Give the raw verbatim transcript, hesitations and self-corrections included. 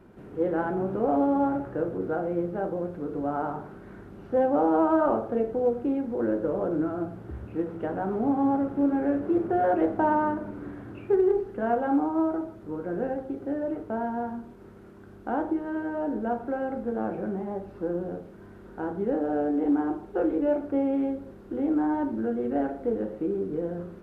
El anul doar că vous avez à votre doigt, c'est votre époux qui vous le donne, jusqu'à la mort vous ne le quitterez pas, jusqu'à la mort vous ne le quitterez pas. Adieu la fleur de la jeunesse, adieu l'aimable liberté, l'aimable liberté de fille.